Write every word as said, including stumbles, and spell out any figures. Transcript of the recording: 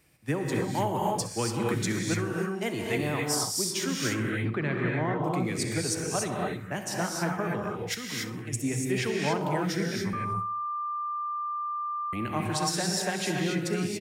They'll do all of it, while you can do literally anything else. With TruGreen, you can have your lawn looking as good as a putting green. That's not hyperbole. TruGreen is the official lawn care treatment program. TruGreen offers a satisfaction guarantee.